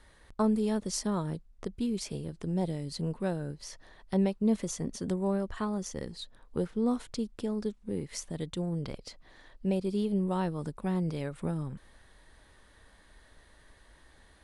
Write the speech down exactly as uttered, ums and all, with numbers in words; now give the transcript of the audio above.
On the other side, the beauty of the meadows and groves, and magnificence of the royal palaces, with lofty gilded roofs that adorned it, made it even rival the grandeur of Rome.